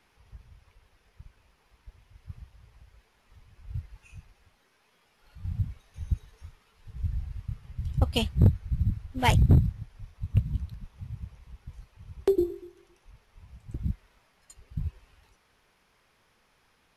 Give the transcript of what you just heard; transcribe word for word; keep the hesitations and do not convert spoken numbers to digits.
Okay, bye.